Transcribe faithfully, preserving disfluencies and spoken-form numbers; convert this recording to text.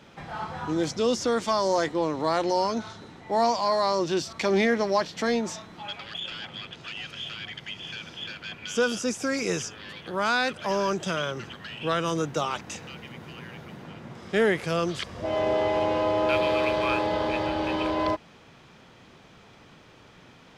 When there's no surf, I'll like go and ride along, or I'll, or I'll just come here to watch trains. seven six three is right on time, right on the dot. Here he comes.